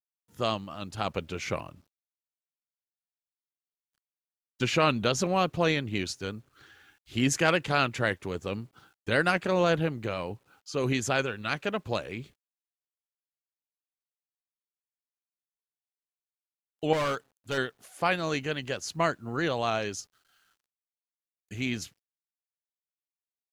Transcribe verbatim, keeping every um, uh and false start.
thumb on top of Deshaun. Deshaun doesn't want to play in Houston. He's got a contract with them. They're not going to let him go. So he's either not going to play or they're finally going to get smart and realize he's